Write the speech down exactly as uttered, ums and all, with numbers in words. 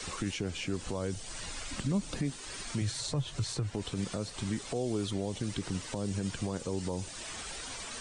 creature, she replied. Do not think me such a simpleton as to be always wanting to confine him to my elbow.